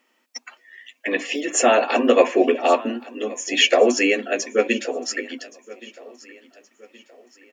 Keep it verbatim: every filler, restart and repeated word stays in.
Eine Vielzahl anderer Vogelarten nutzt die Stauseen als Überwinterungsgebiete.